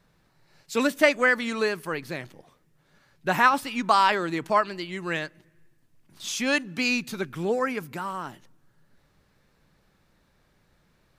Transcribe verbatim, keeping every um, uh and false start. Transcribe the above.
So let's take wherever you live, for example. The house that you buy or the apartment that you rent should be to the glory of God.